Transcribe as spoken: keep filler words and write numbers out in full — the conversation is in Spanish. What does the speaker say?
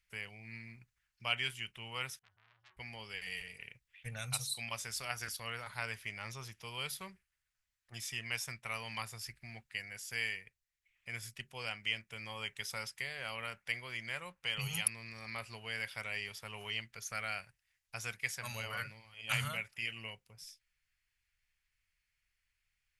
de un varios youtubers como de as- Finanzas. como asesor- asesores, ajá, de finanzas y todo eso. Y sí me he centrado más así como que en ese, en ese tipo de ambiente, ¿no? De que, ¿sabes qué? Ahora tengo dinero, pero Ujú. ya no nada más lo voy a dejar ahí, o sea, lo voy a empezar a, hacer que se A mueva, mover. ¿no? Y a Ajá. invertirlo, pues.